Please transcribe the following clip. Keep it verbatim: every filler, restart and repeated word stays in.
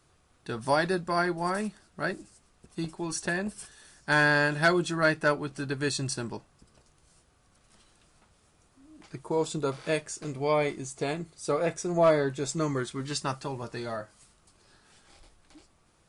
divided by y, right, equals ten. And how would you write that with the division symbol? The quotient of x and y is ten. So x and y are just numbers. We're just not told what they are.